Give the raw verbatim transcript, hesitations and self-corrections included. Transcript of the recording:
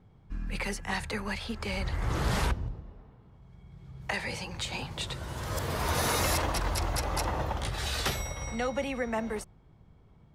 Because after what he did, everything changed. Nobody remembers